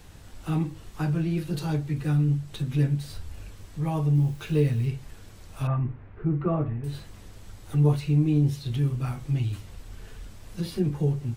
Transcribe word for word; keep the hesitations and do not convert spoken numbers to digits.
um, I believe that I've begun to glimpse rather more clearly um, who God is and what he means to do about me. This is important